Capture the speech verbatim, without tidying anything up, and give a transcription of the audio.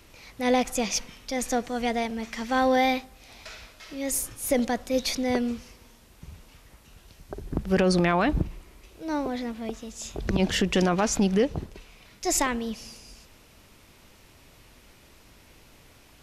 Na lekcjach często opowiadamy kawały, jest sympatycznym. Wyrozumiały? No, można powiedzieć. Nie krzyczy na was nigdy? Czasami.